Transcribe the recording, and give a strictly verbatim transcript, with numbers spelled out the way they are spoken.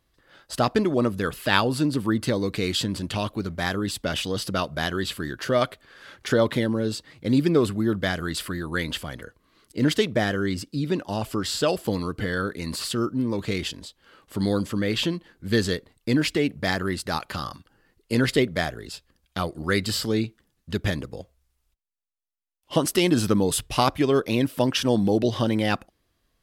Stop into one of their thousands of retail locations and talk with a battery specialist about batteries for your truck, trail cameras, and even those weird batteries for your rangefinder. Interstate Batteries even offers cell phone repair in certain locations. For more information, visit interstate batteries dot com. Interstate Batteries, outrageously dependable. HuntStand is the most popular and functional mobile hunting app